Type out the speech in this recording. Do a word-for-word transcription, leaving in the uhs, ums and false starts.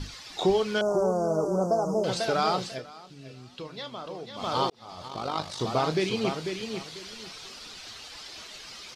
con, con una bella mostra, una bella mostra. Eh, torniamo a Roma, a Palazzo Barberini. Barberini